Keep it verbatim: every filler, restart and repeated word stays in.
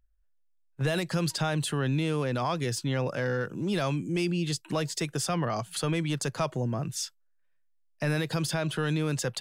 Then it comes time to renew in August, and you're, or, you know, maybe you just like to take the summer off. So maybe it's a couple of months. And then it comes time to renew in September.